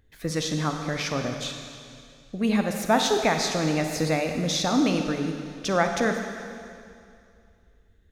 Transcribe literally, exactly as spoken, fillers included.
physician healthcare shortage. We have a special guest joining us today, Michelle Mabry, Director of